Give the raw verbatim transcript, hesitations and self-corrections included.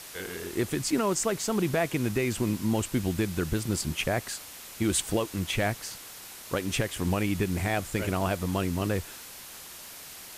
if it's, you know, it's like somebody back in the days when most people did their business in checks. He was floating checks, writing checks for money he didn't have, thinking right. I'll have the money Monday.